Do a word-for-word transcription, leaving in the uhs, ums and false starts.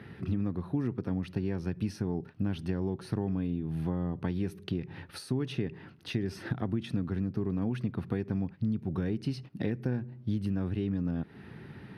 немного хуже, потому что я записывал наш диалог с Ромой в поездке в Сочи через обычную гарнитуру наушников, поэтому не пугайтесь, это единовременно.